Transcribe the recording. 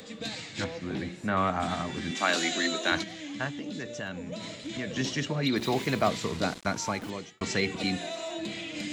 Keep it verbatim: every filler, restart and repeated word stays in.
Absolutely. No, I, I would entirely agree with that. I think that um, you know, just just while you were talking about sort of that that psychological safety